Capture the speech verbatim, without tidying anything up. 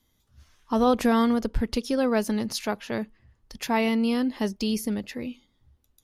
Although drawn with a particular resonance structure, the trianion has D symmetry.